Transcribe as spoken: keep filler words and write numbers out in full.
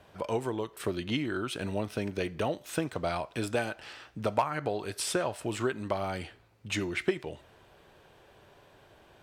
overlooked for the years, and one thing they don't think about is that the Bible itself was written by Jewish people.